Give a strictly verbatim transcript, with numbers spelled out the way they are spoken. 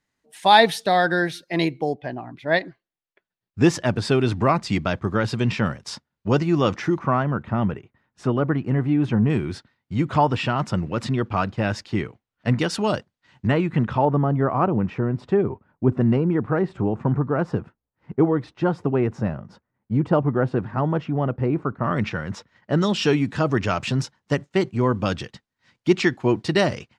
five starters, and eight bullpen arms, right? This episode is brought to you by Progressive Insurance. Whether you love true crime or comedy, celebrity interviews or news, you call the shots on what's in your podcast queue. And guess what? Now you can call them on your auto insurance too with the Name Your Price tool from Progressive. It works just the way it sounds. You tell Progressive how much you want to pay for car insurance, and they'll show you coverage options that fit your budget. Get your quote today